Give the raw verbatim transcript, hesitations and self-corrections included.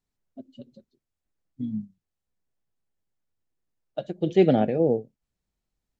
अच्छा अच्छा अच्छा। हम्म। अच्छा, खुद से ही बना रहे हो?